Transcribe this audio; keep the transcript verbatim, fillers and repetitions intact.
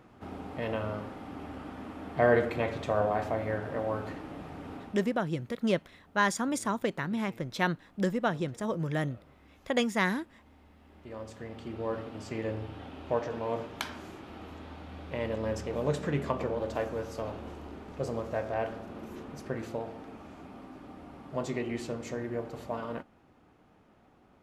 And uh, I already connected to our Wi-Fi here at work. Đối với bảo hiểm thất nghiệp và sáu mươi sáu phẩy tám mươi hai phần trăm đối với bảo hiểm xã hội một lần. Theo đánh giá, the on-screen keyboard, you can see it in portrait mode and in landscape. It looks pretty comfortable to type with, so it doesn't look that bad. It's pretty full. Once you get used to it, I'm sure you'll be able to fly on it.